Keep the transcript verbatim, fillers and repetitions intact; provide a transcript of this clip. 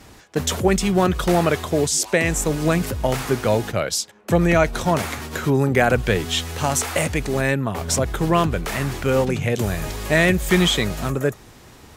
The twenty-one kilometre course spans the length of the Gold Coast, from the iconic Coolangatta Beach, past epic landmarks like Currumbin and Burleigh Headland, and finishing under the